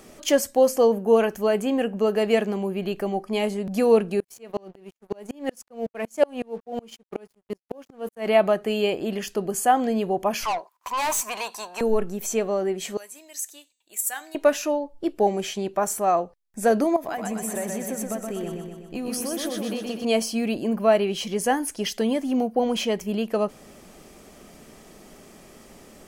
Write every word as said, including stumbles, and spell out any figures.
тотчас послал в город Владимир к благоверному великому князю Георгию Всеволодовичу Владимирскому, прося у него помощи против безбожного царя Батыя или чтобы сам на него пошел. Князь великий Георгий Всеволодович Владимирский и сам не пошел, и помощи не послал, задумав один сразиться с Батыем. И услышал великий князь Юрий Ингваревич Рязанский, что нет ему помощи от великого